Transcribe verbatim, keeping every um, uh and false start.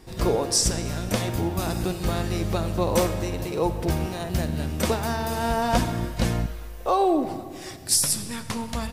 Kung sayang ay buhaton malibang ba or dili o punga na lang ba? Oh! Gusto na ko